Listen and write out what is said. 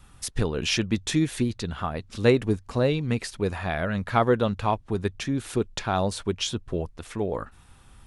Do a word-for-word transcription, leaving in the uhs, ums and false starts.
Its pillars should be two feet in height, laid with clay mixed with hair and covered on top with the two-foot tiles which support the floor.